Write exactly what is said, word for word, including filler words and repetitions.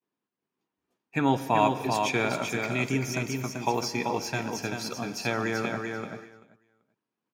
Himmelfarb is chair of the Canadian Centre for Policy Alternatives, Ontario.